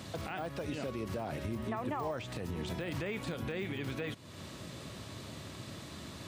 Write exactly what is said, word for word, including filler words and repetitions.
I, I thought you, you said know, he had died. He, he no, divorced no. ten years ago. Dave, Dave, Dave, it was Dave.